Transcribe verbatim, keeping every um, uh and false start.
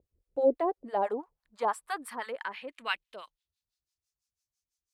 पोटात लाडू जास्तच झाले आहेत वाटतं